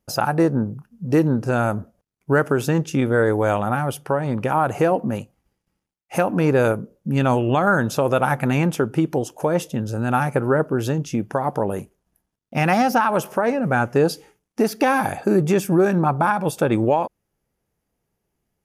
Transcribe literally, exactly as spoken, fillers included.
So I didn't, didn't uh, represent you very well. And I was praying, God, help me. Help me to, you know, learn so that I can answer people's questions and then I could represent you properly. And as I was praying about this, this guy who had just ruined my Bible study walked